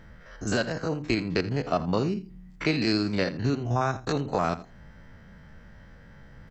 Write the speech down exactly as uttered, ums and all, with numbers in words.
giờ đã không tìm được nơi ở mới, cái lều nhận hương hoa, cơm quả